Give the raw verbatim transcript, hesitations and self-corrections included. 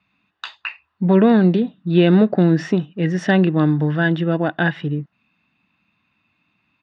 Burundi y'emu ku nsi ezisangibwa mu buvanjuba bwa Afirika.